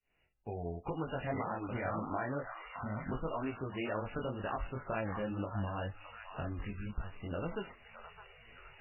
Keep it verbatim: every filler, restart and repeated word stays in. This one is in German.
Oh, gucken wir uns das ja mal an. Ja, meine ja. muss man auch nicht so sehen, aber das wird also der Abschluss sein und werden wir nochmal ähm, Revue passieren. Aber das ist